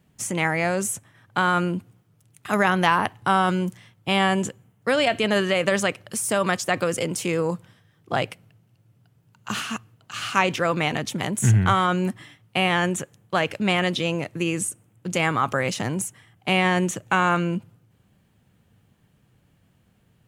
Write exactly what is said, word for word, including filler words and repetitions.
scenarios um, around that. Um, and really at the end of the day, there's like so much that goes into like h- hydro management mm-hmm. um, and like managing these dam operations. And um,